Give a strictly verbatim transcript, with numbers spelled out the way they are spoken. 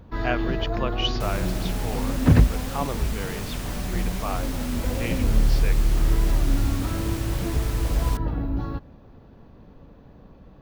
Average clutch size is four, but commonly varies from three to five, occasionally six.